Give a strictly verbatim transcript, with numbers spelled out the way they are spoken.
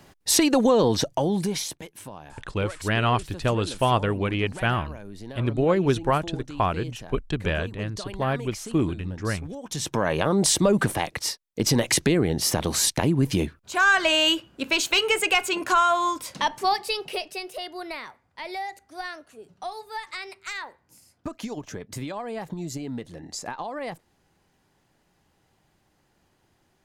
See the world's oldest Spitfire. Cliff ran off to tell his father what he had found, and the boy was brought to the cottage, put to bed, and supplied with food and drink. Water spray and smoke effects. It's an experience that'll stay with you. Charlie, your fish fingers are getting cold. Approaching kitchen table now. Alert ground crew. Over and out. Book your trip to the R A F Museum Midlands at R A F...